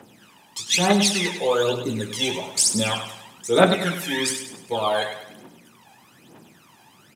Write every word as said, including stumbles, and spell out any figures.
to change the oil in the gearbox. Now, so don't be confused by